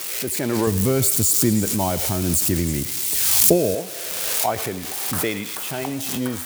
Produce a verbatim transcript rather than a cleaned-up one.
that's going to reverse the spin that my opponent's giving me. Or I can then change, use